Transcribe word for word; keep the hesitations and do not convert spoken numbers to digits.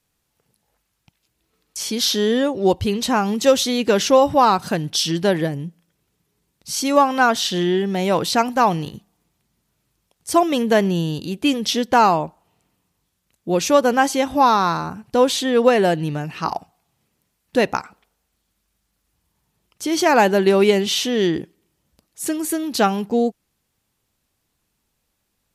其实我平常就是一个说话很直的人，希望那时没有伤到你。聪明的你一定知道，我说的那些话都是为了你们好，对吧？接下来的留言是森森长菇。